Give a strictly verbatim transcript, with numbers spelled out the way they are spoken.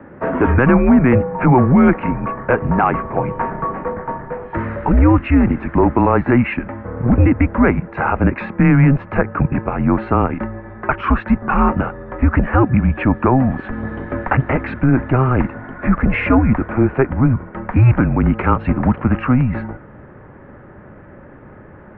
the men and women who are working at knife point. On your journey to globalization, wouldn't it be great to have an experienced tech company by your side? A trusted partner who can help you reach your goals? An expert guide who can show you the perfect route, even when you can't see the wood for the trees?